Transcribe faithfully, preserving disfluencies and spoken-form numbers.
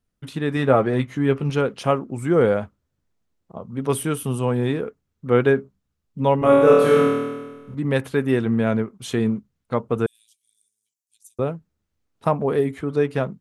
Ultiyle değil abi. E Q yapınca çar uzuyor ya. Abi bir basıyorsun Zonya'yı böyle normalde atıyorum bir metre diyelim yani şeyin kapladığı da tam o E Q'dayken